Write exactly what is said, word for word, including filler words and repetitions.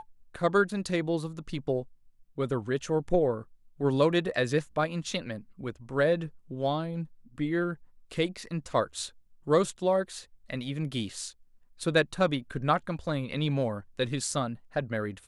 Cupboards and tables of the people, whether rich or poor, were loaded as if by enchantment with bread, wine, beer, cakes and tarts, roast larks, and even geese, so that Tubby could not complain any more that his son had married